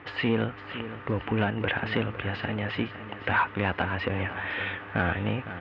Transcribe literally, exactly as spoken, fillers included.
hasil dua bulan berhasil biasanya sih udah kelihatan hasilnya. Nah ini